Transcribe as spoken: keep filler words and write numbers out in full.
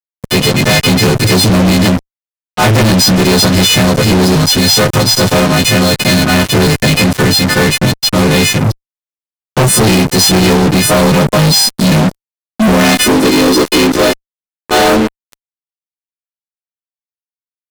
getting back into it because, you know, me and him, I've been in some videos on his channel, but he really wants me to start putting stuff out on my channel again, and I have to really thank him for his encouragement, his motivation. Hopefully this video will be followed up by, you know, more actual videos of gameplay. Um,